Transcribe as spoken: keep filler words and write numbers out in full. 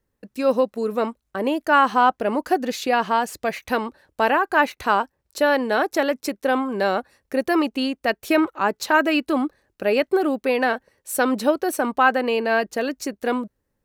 मृत्योः पूर्वम् अनेकाः प्रमुखदृश्याः स्पष्टं पराकाष्ठा च न चलच्चित्रं न कृतमिति तथ्यम् आच्छादयितुं प्रयत्नरूपेण सम्झौतसम्पादनेन चलच्चित्रं